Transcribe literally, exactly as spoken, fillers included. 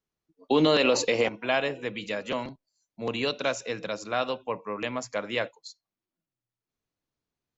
Uno de los ejemplares de Villayón murió tras el traslado por problemas cardíacos.